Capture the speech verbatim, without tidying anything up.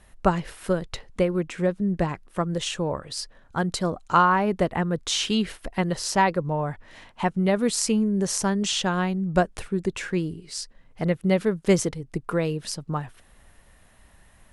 By foot they were driven back from the shores, until I that am a chief and a sagamore have never seen the sun shine but through the trees, and have never visited the graves of my